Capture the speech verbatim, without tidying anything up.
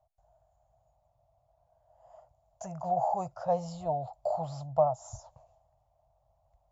ты глухой козел кузбасс